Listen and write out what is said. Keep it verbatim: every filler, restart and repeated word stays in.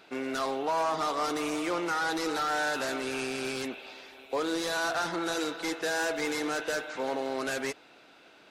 إن الله غني عن العالمين قل يا أهل الكتاب لم تكفرون ب